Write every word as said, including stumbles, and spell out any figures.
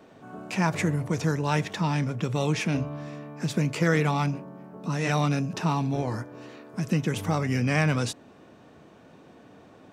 captured with her lifetime of devotion has been carried on by Ellen and Tom Moore. I think there's probably unanimous